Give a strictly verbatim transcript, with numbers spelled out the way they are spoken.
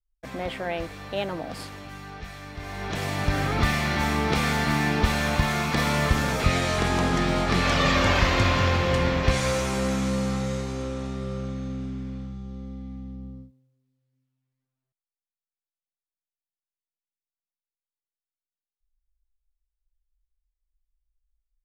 measuring animals.